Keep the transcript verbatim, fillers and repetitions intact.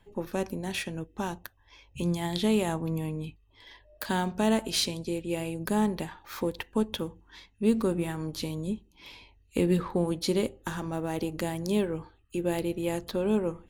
Valley National Park, enyanja ya Bunyonyi, Kampala ishengero rya Uganda, Fort Portal, Bigo bya Mugyenyi, ebihugire aha mabaare ga Nyero, ibaare rya Tororo